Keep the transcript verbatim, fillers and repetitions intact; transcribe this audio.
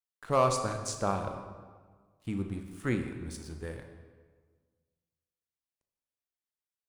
Cross that stile, he would be free of Missus Adair.